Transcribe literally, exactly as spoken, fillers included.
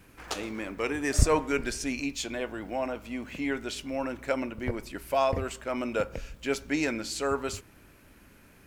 Amen. But it is so good to see each and every one of you here this morning, coming to be with your fathers, coming to just be in the service.